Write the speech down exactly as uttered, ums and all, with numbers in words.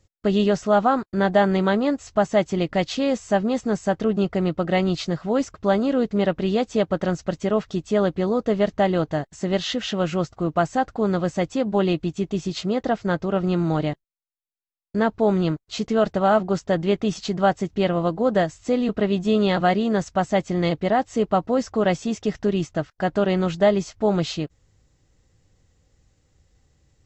По ее словам, на данный момент спасатели КЧС совместно с сотрудниками пограничных войск планируют мероприятия по транспортировке тела пилота вертолета, совершившего жесткую посадку на высоте более пяти тысяч метров над уровнем моря. Напомним, четвёртого августа две тысячи двадцать первого года с целью проведения аварийно-спасательной операции по поиску российских туристов, которые нуждались в помощи,